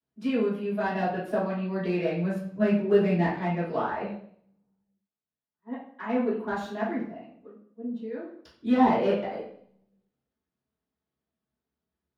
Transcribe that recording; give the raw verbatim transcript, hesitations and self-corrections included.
do if you found out that someone you were dating was, like, living that kind of lie? I I would question everything, would wouldn't you? Yeah, it I